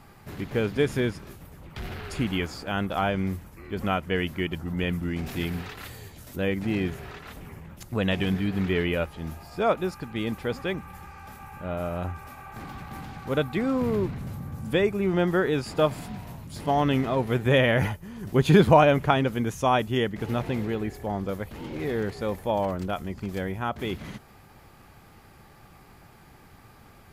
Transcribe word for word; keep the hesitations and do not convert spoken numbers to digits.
because this is tedious and I'm just not very good at remembering things like this when I don't do them very often. So this could be interesting. Uh, what I do vaguely remember is stuff spawning over there, which is why I'm kind of in the side here, because nothing really spawned over here so far, and that makes me very happy.